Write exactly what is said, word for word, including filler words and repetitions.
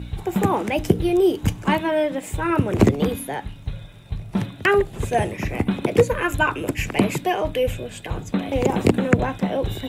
Before, make it unique. I've added a farm underneath it. Now furnish it. It doesn't have that much space, but it'll do for a starter base. Okay, that's going to wrap it up for